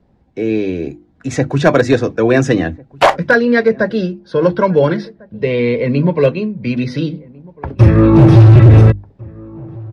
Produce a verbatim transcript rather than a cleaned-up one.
Eh, y se escucha precioso, te voy a enseñar. Esta línea que está aquí son los trombones del mismo plugin B B C.